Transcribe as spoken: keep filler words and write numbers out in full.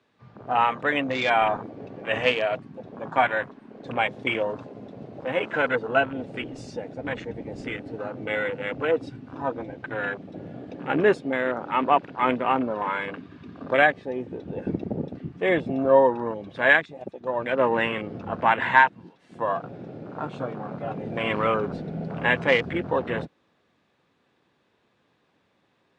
I'm bringing the uh, the hay out, the cutter, to my field. The hay cutter is eleven feet six. I'm not sure if you can see it through that mirror there, but it's hugging the curb. On this mirror, I'm up on, on the line, but actually, the, the, there's no room. So I actually have to go another lane about half a foot. I'll show you when I get on these main roads. And I tell you, people just